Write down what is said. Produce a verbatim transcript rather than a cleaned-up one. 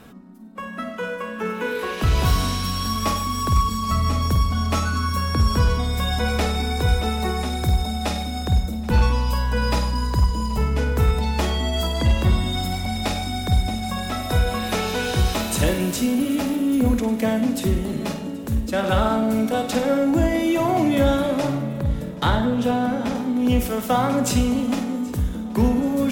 曾经有种感觉，想让它成为永远，安然一份放弃。